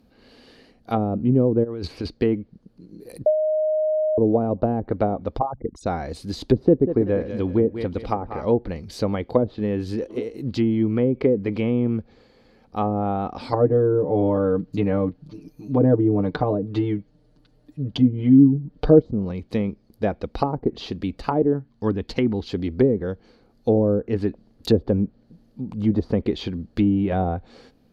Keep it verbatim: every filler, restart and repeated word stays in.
Um, you know, there was this big a little while back about the pocket size, the, specifically the, the width of the pocket opening. So my question is, do you make it the game uh, harder, or, you know, whatever you want to call it? Do you do you personally think that the pocket should be tighter, or the table should be bigger, or is it just a you just think it should be uh,